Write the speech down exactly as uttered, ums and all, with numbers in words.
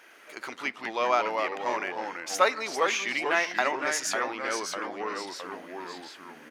a complete blowout of the opponent. Slightly worse shooting night. I don't necessarily know if it was